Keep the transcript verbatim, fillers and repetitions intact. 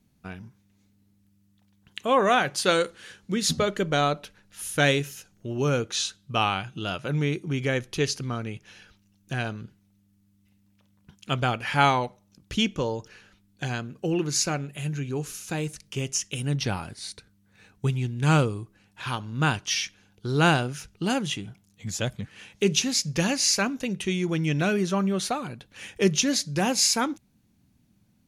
All right, so we spoke about faith works by love, and we, we gave testimony um, about how people, um, all of a sudden, Andrew, your faith gets energized when you know how much love loves you. Exactly. It just does something to you when you know He's on your side. It just does something